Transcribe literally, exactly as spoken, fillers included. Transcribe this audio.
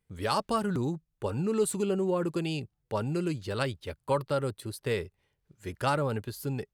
వ్యాపారులు పన్ను లొసుగులను వాడుకొని పన్నులు ఎలా ఎగ్గొడతారో చూస్తే వికారం అనిపిస్తుంది.